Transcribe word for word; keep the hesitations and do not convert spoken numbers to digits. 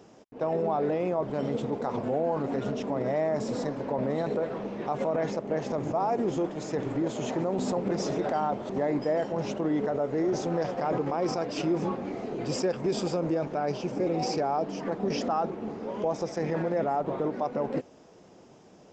Então, além, obviamente, do carbono, que a gente conhece, sempre comenta, a floresta presta vários outros serviços que não são precificados. E a ideia é construir cada vez um mercado mais ativo de serviços ambientais diferenciados para que o Estado possa ser remunerado pelo papel que